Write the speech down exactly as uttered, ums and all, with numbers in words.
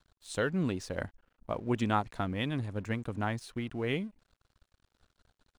"Certainly, sir. But would you not come in and have a drink of nice sweet whey?"